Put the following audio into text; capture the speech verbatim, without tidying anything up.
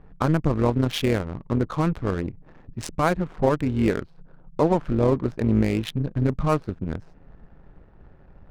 Anna Pavlovna Scherer, on the contrary, despite her forty years, overflowed with animation and impulsiveness.